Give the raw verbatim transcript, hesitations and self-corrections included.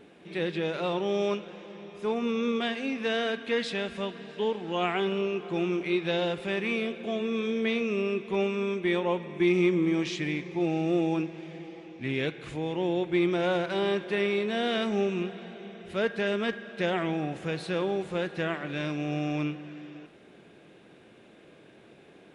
تجأرون ثم إذا كشف الضر عنكم إذا فريق منكم بربهم يشركون ليكفروا بما آتيناهم فتمتعوا فسوف تعلمون.